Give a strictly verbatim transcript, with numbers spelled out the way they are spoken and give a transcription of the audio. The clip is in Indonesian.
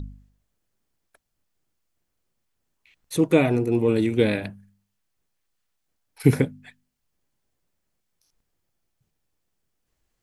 Suka nonton bola juga.